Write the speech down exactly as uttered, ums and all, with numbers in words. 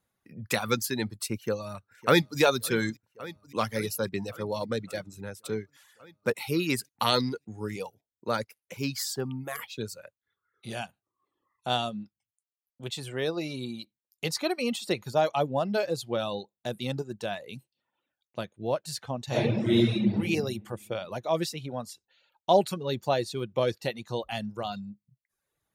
Davidson in particular. I mean, the other two, I mean, like, I guess they've been there for a while. Maybe Davidson has too. But he is unreal. Like, he smashes it. Yeah. Um, which is really... It's going to be interesting because I, I wonder as well, at the end of the day, like, what does Conte really, really prefer? Like, obviously he wants ultimately players who are both technical and run